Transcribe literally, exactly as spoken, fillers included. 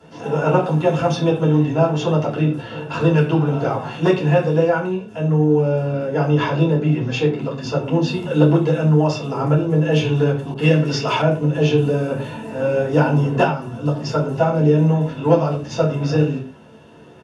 الرقم كان خمسمائة مليون دينار، وصلنا تقريبا خذينا الدوبل نتاعو، لكن هذا لا يعني انه يعني حلينا به مشاكل الاقتصاد التونسي. لابد ان نواصل العمل من اجل القيام بالاصلاحات، من اجل يعني دعم الاقتصاد نتاعنا، لانه الوضع الاقتصادي مازال